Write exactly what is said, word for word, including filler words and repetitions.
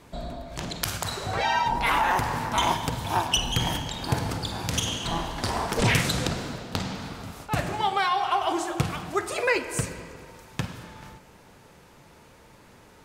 Come on, man. I, I was, I, we're teammates.